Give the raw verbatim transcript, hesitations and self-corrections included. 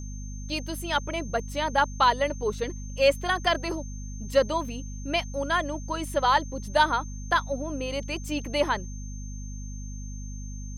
ਕੀ ਤੁਸੀਂ ਆਪਣੇ ਬੱਚਿਆਂ ਦਾ ਪਾਲਣ ਪੋਸ਼ਣ ਇਸ ਤਰ੍ਹਾਂ ਕਰਦੇ ਹੋ? ਜਦੋਂ ਵੀ ਮੈਂ ਉਨ੍ਹਾਂ ਨੂੰ ਕੋਈ ਸਵਾਲ ਪੁੱਛਦਾ ਹਾਂ ਤਾਂ ਉਹ ਮੇਰੇ 'ਤੇ ਚੀਕਦੇ ਹਨ।